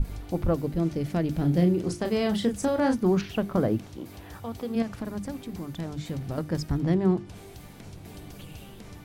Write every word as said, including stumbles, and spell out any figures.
U progu piątej fali pandemii ustawiają się coraz dłuższe kolejki. O tym, jak farmaceuci włączają się w walkę z pandemią,